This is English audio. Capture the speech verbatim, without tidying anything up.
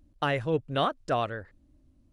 I hope not, daughter.